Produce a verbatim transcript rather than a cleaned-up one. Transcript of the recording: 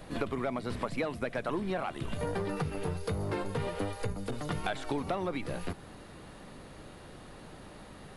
De programes especials de Catalunya Ràdio. Escoltant la vida.